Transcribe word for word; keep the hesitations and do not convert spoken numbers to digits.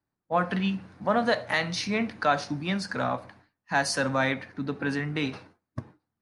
Pottery, one of the ancient Kashubian crafts, has survived to the present day.